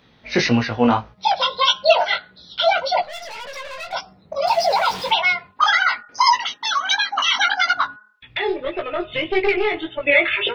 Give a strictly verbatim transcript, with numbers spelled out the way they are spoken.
是什么时候呢？就前几天一月五号。哎呀，不是，你们不是有本事吗？可你们怎么能随随便便就从别人卡上